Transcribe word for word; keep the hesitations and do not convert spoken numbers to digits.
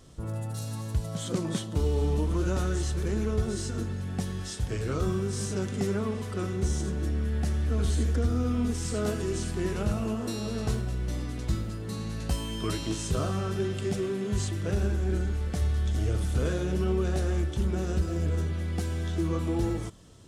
Somos povo da esperança, esperança que não cansa, não se cansa de esperar, porque sabem quem espera, que a fé não é quimera, que o amor